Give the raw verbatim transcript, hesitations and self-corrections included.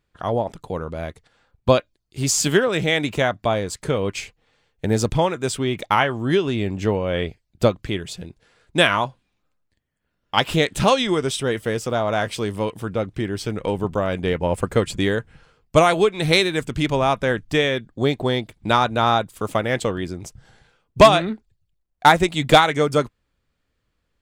I want the quarterback. But he's severely handicapped by his coach. And his opponent this week, I really enjoy Doug Peterson. Now, I can't tell you with a straight face that I would actually vote for Doug Peterson over Brian Daboll for Coach of the Year. But I wouldn't hate it if the people out there did. Wink, wink, nod, nod for financial reasons. But mm-hmm. I think you got to go Doug